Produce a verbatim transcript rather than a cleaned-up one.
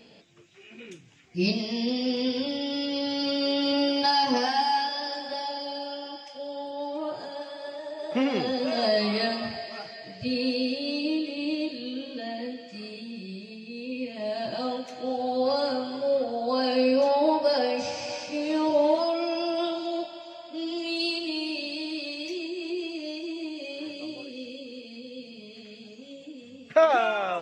إن هذا القرآن يهدي للتي هي أقوم ويبشر المؤمنين